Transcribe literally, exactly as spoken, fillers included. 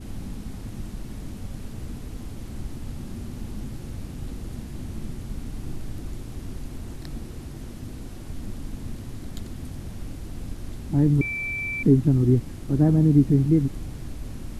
भाई टेंशन हो रही है। पता है मैंने रिसेंटली